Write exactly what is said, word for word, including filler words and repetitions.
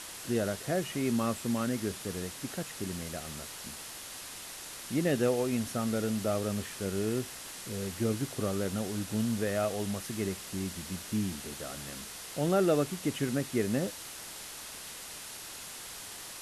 Duyarak her şeyi masumane göstererek birkaç kelimeyle anlattım. Yine de o insanların davranışları e, görgü kurallarına uygun veya olması gerektiği gibi değil dedi annem. Onlarla vakit geçirmek yerine